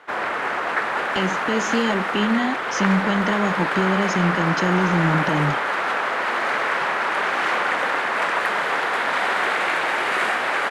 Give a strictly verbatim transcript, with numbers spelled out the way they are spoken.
Especie alpina, se encuentra bajo piedras en canchales de montaña.